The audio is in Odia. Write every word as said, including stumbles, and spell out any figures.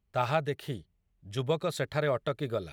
ତାହା ଦେଖି, ଯୁବକ ସେଠାରେ ଅଟକିଗଲା ।